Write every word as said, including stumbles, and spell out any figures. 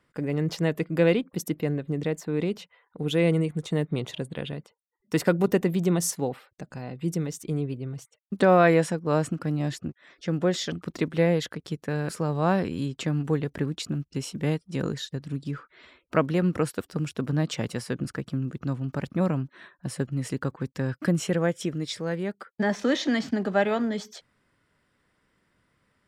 Когда они начинают их говорить, постепенно внедрять в свою речь, уже они их начинают меньше раздражать. То есть как будто это видимость слов такая, видимость и невидимость. Да, я согласна, конечно. Чем больше употребляешь какие-то слова, и чем более привычным для себя это делаешь для других. Проблема просто в том, чтобы начать, особенно с каким-нибудь новым партнером, особенно если какой-то консервативный человек. Наслышанность, наговоренность.